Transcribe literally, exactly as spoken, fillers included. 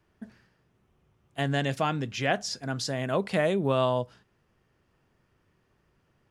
And then if I'm the Jets and I'm saying, okay, well,